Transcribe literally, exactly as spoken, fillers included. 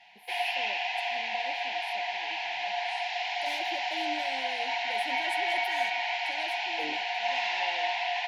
โสดฉันได้ของสดใหม่อีกแล้วแกคิดตีเลยเดี๋ยวฉันจะช่วยจ่ายฉันจะช่วยแบบทุกอย่างเลย